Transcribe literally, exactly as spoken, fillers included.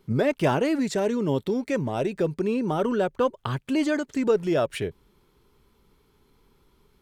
મેં ક્યારેય વિચાર્યું નહોતું કે મારી કંપની મારું લેપટોપ આટલી ઝડપથી બદલી આપશે!